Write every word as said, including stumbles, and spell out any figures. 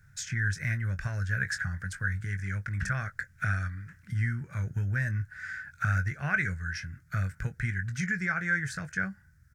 last year's annual apologetics conference where he gave the opening talk, um, you uh, will win uh, the audio version of Pope Peter. Did you do the audio yourself, Joe?